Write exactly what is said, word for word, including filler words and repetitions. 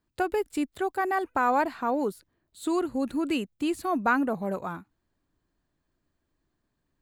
ᱛᱚᱵᱮ ᱪᱤᱛᱨᱚᱠᱟᱱᱟᱞ power house ᱥᱩᱨ ᱦᱩᱫᱽᱦᱩᱫᱤ ᱛᱤᱥᱦᱚᱸ ᱵᱟᱝ ᱨᱚᱦᱚᱲᱚᱜᱼᱟ ᱾